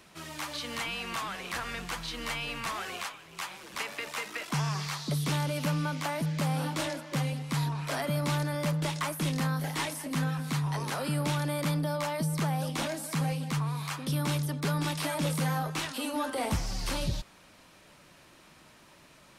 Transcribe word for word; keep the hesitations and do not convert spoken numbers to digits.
Put your name on it. Come and put your name on it. Bip, bip, bip, bip, uh. It's not even my birthday, my birthday. But he wanna lick the icing off, the icing off. I know you want it in the worst way, the worst way. Can't wait to blow my candles out. He want that cake.